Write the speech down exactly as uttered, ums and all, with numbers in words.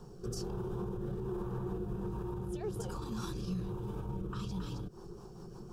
Seriously. What's going on here? Aiden, Aiden.